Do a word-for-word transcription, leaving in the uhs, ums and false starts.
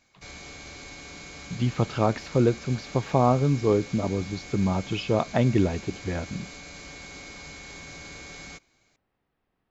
Die Vertragsverletzungsverfahren sollten aber systematischer eingeleitet werden.